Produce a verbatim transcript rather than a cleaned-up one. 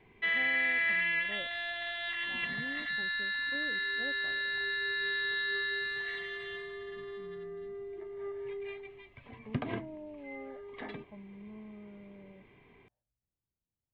건물을 많이 보실 수 있을 거예요.